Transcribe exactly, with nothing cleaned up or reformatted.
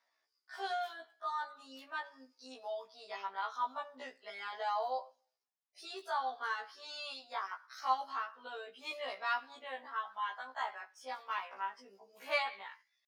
คือตอนนี้มันกี่โมงกี่ยามแล้วคะ? มันดึกแล้ว แล้วพี่จองมา พี่อยากเข้าพักเลย พี่เหนื่อยมาก พี่เดินทางมาตั้งแต่แบบเชียงใหม่มาถึงกรุงเทพเนี่ย